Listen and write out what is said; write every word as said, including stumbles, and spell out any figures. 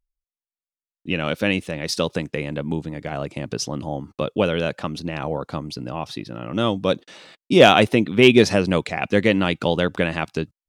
you know, if anything, I still think they end up moving a guy like Hampus Lindholm. But whether that comes now or comes in the offseason, I don't know. But yeah, I think Vegas has no cap. They're getting Eichel. They're going to have to